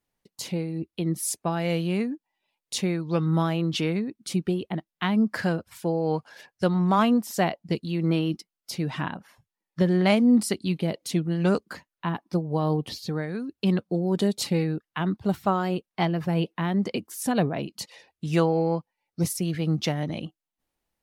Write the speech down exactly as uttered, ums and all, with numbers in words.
to inspire you, to remind you, to be an anchor for the mindset that you need to have, the lens that you get to look at the world through in order to amplify, elevate, and accelerate your receiving journey.